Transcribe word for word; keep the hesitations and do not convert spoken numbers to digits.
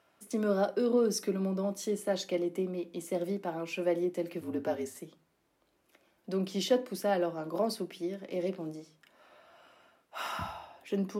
estimera heureuse que le monde entier sache qu'elle est aimée et servie par un chevalier tel que vous le paraissez. » Don Quichotte poussa alors un grand soupir et répondit « Je ne pourrais